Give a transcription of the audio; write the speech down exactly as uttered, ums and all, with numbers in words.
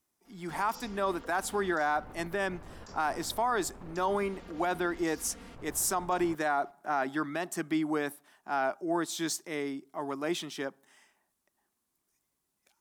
You have to know that that's where you're at. And then uh, as far as knowing whether it's it's somebody that uh, you're meant to be with uh, or it's just a, a relationship,